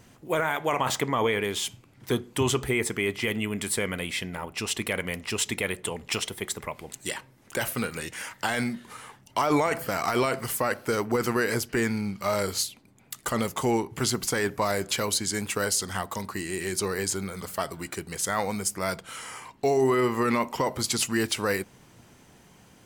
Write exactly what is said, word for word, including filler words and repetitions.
What, I, what I'm asking Mo here is, there does appear to be a genuine determination now just to get him in, just to get it done, just to fix the problem. Yeah, definitely. And I like that. I like the fact that whether it has been uh, kind of called, precipitated by Chelsea's interest and how concrete it is or isn't, and the fact that we could miss out on this lad, or whether or not Klopp has just reiterated